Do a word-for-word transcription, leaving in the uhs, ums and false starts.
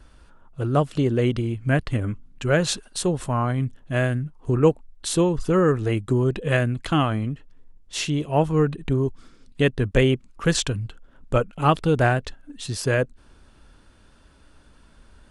A lovely lady met him, dressed so fine, and who looked so thoroughly good and kind. She offered to get the babe christened, but after that, she said,